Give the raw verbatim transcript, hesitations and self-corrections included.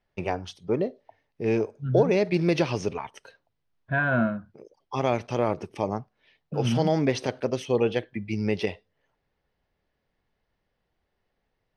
gelmişti böyle. Ee, Hı hı. Oraya bilmece hazırlardık. Ha. Arar tarardık falan. Hı O son hı. on beş dakikada soracak bir bilmece.